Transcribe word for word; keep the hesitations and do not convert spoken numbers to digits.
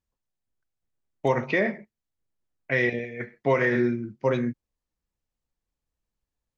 ¿Por qué? Eh, por el, por el